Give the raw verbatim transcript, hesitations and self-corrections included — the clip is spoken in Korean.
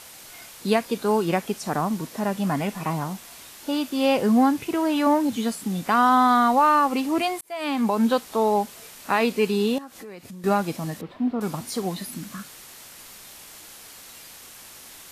이 학기도 일 학기처럼 무탈하기만을 바라요. 헤이디의 응원 필요해용 해주셨습니다. 와, 우리 효린쌤 먼저 또 아이들이 학교에 등교하기 전에 또 청소를 마치고 오셨습니다.